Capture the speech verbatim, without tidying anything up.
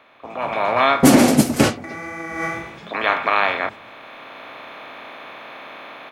ผมบอกหมอว่าผมอยากตายครับ